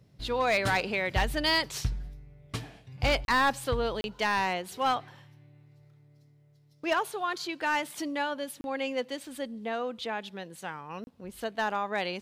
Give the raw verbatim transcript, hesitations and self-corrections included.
joy right here, doesn't it? It absolutely does. Well, we also want you guys to know this morning that this is a no judgment zone. We said that already,